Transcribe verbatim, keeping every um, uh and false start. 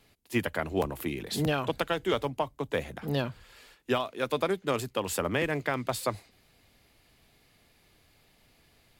siitäkään huono fiilis. Joo. Totta kai työt on pakko tehdä. Joo. Ja, ja tota, nyt ne on sitten ollut siellä meidän kämpässä.